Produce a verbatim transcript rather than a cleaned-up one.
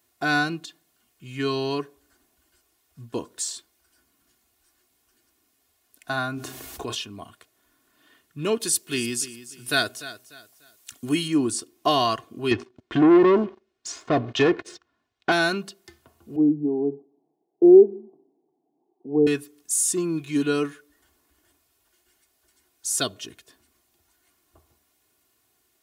and your books. And question mark. Notice please that we use are with plural subjects and we use is with singular subject.